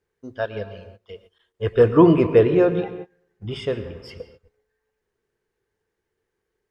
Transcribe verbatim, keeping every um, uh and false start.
volontariamente e per lunghi periodi di servizio.